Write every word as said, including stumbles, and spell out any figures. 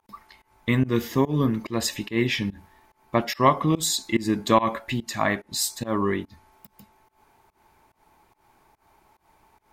In the Tholen classification, Patroclus is a dark P-type asteroid.